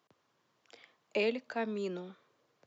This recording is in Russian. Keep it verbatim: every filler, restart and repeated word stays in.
эль камино